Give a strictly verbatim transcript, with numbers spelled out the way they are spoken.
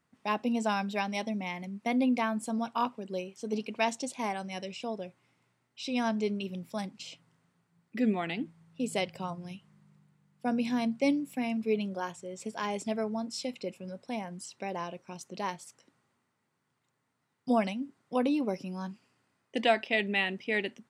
wrapping his arms around the other man and bending down somewhat awkwardly so that he could rest his head on the other's shoulder. Shion didn't even flinch. "Good morning," he said calmly. From behind thin-framed reading glasses, his eyes never once shifted from the plans spread out across the desk. "Morning. What are you working on?" The dark-haired man peered at the